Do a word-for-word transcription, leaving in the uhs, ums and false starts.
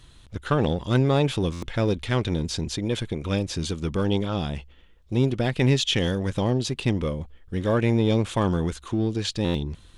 The colonel, unmindful of the pallid countenance and significant glances of the burning eye, leaned back in his chair with arms akimbo, regarding the young farmer with cool disdain.